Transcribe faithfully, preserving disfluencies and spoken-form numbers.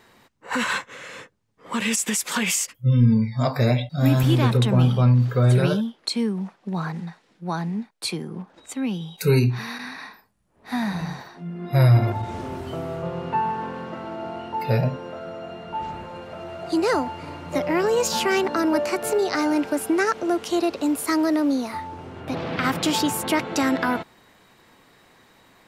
What is this place? Hmm, okay. Uh, Repeat after me. One, one three, two, one. One, two, three. Three. Okay. You know, the earliest shrine on Watatsumi Island was not located in Sangonomiya. But after she struck down our